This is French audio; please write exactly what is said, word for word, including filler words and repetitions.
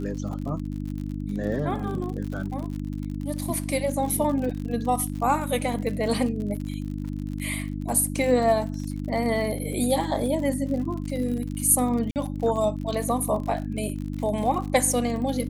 les enfants, mais Non, non, euh, non, les animaux. non. Je trouve que les enfants ne, ne doivent pas regarder de l'anime parce que euh, euh, il y a, il y a des événements que, qui sont durs pour, euh, pour les enfants. Pas- Mais pour moi, personnellement, j'ai